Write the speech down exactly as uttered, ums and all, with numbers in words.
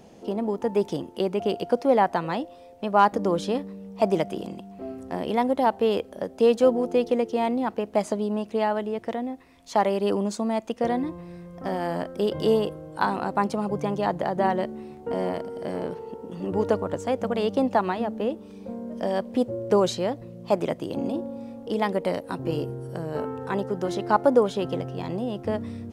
කියන භූත දෙකෙන් ඒ දෙක එකතු වෙලා තමයි මේ වාත දෝෂය හැදිලා තියෙන්නේ. ඊළඟට අපේ තේජෝ භූතය කියලා කියන්නේ අපේ පැසවීමේ ක්‍රියාවලිය කරන ශරීරයේ උණුසුම ඇති කරන ඒ ඒ පංච මහ භූතයන්ගේ අදාළ භූත කොටස. එතකොට ඒකෙන් තමයි අපේ පිත් දෝෂය හැදිලා තියෙන්නේ. ඊළඟට අපේ අනිකුත් දෝෂේ කප දෝෂය කියලා කියන්නේ ඒක